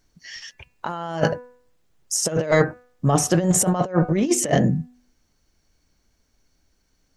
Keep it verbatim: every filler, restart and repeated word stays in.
Uh, so there must have been some other reason